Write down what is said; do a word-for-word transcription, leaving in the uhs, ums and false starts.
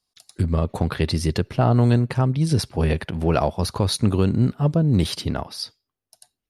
Über konkretisierte Planungen kam dieses Projekt wohl auch aus Kostengründen aber nicht hinaus.